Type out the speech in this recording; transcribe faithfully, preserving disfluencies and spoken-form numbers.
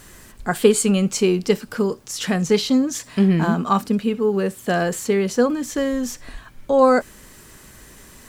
are facing into difficult transitions, mm-hmm. um, often people with uh, serious illnesses or